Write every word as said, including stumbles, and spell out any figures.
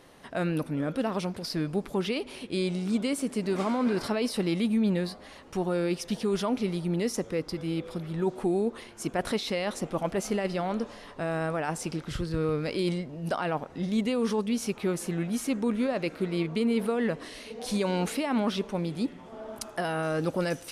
Euh, donc on a eu un peu d'argent pour ce beau projet et l'idée c'était de vraiment de travailler sur les légumineuses pour euh, expliquer aux gens que les légumineuses ça peut être des produits locaux, c'est pas très cher, ça peut remplacer la viande, euh, voilà c'est quelque chose. Euh, et alors l'idée aujourd'hui c'est que c'est le lycée Beaulieu avec les bénévoles qui ont fait à manger pour midi. Euh, donc on a